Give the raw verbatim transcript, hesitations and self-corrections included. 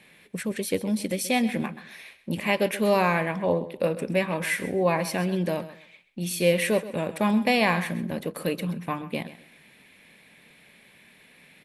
不受这些东西的限制嘛。你开个车啊，然后呃准备好食物啊，相应的一些设呃装备啊什么的就可以，就很方便。